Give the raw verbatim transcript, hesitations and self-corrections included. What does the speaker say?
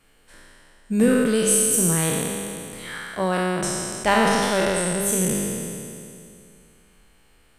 möglichst zu meiden. Und da möchte ich heute so ein bisschen